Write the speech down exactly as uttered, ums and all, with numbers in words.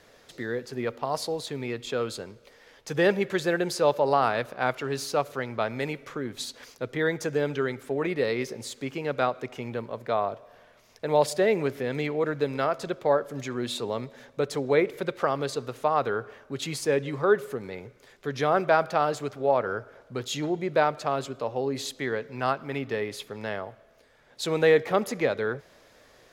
Spirit to the apostles whom he had chosen. To them he presented himself alive after his suffering by many proofs, appearing to them during forty days and speaking about the kingdom of God. And while staying with them, he ordered them not to depart from Jerusalem, but to wait for the promise of the Father, which he said, "You heard from me. For John baptized with water, but you will be baptized with the Holy Spirit not many days from now." So when they had come together,